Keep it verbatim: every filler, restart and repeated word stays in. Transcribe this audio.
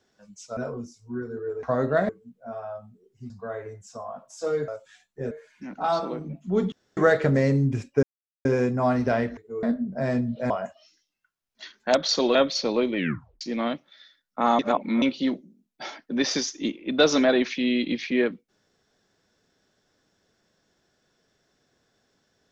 And so that was really, really program. Um, great insight. So, uh, yeah. Yeah, um, would you recommend the, the ninety day program? And, and absolutely, absolutely. You know, um, I think you. This is. It doesn't matter if you if you.